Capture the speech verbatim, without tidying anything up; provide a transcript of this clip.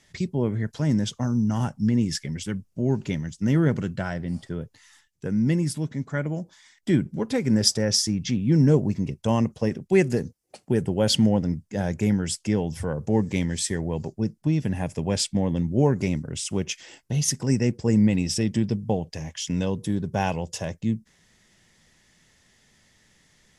people over here playing this are not minis gamers. They're board gamers, and they were able to dive into it. The minis look incredible. Dude, we're taking this to S C G. You know we can get Dawn to play. We have the we have the Westmoreland uh, Gamers Guild for our board gamers here, Will, but we, we even have the Westmoreland War Gamers, which basically they play minis. They do the bolt action. They'll do the battle tech. You